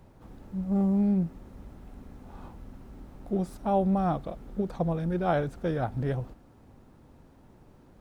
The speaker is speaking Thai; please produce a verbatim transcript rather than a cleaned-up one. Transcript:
อืมกูเศร้ามากอ่ะกูทำอะไรไม่ได้เลยสักอย่างเดียว